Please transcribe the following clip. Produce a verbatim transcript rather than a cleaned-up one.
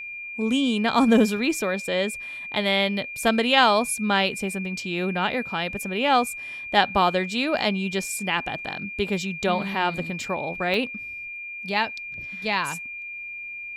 lean on those resources, and then somebody else might say something to you, not your client, but somebody else that bothered you, and you just snap at them because you don't mm. have the control, right? Yep. Yeah.